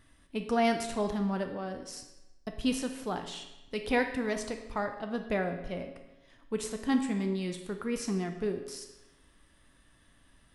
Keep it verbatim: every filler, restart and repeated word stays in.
A glance told him what it was. A piece of flesh, the characteristic part of a barrow pig, which the countrymen used for greasing their boots.